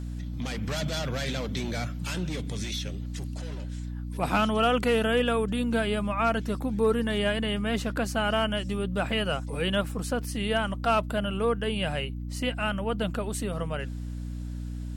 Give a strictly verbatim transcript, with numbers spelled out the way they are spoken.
my brother Raila Odinga and the opposition to call off. waxaan walaalkay Raila Odinga iyo mucaaradka ku boorinayaa inay meesha ka saaraan dibadbaxyada oo inay fursad siiyaan qaabkan loo dhan yahay si aan wadanka u sii horumarin.